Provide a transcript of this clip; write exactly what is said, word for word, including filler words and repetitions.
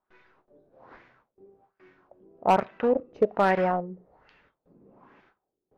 артур чапарян